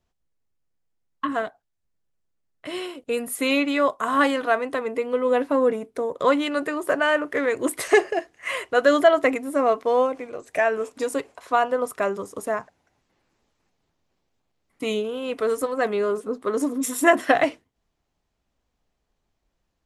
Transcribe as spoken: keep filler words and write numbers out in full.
Ajá. ¿En serio? Ay, el ramen también tengo un lugar favorito. Oye, no te gusta nada de lo que me gusta. No te gustan los taquitos a vapor ni los caldos. Yo soy fan de los caldos. O sea, sí, por eso somos amigos. Los pueblos siempre se atraen.